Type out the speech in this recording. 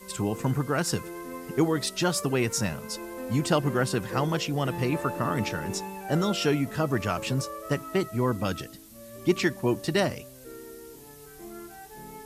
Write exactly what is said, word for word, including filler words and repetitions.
tool from Progressive. It works just the way it sounds. You tell Progressive how much you want to pay for car insurance, and they'll show you coverage options that fit your budget. Get your quote today